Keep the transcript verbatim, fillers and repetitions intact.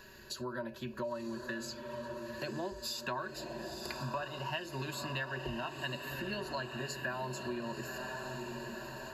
So we're going to keep going with this. It won't start, but it has loosened everything up, and it feels like this balance wheel, if